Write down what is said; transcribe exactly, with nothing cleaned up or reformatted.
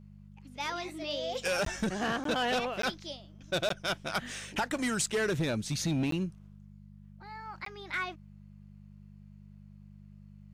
That was me. Freaking. How come you were scared of him? Does he seem mean? Well, I mean, I've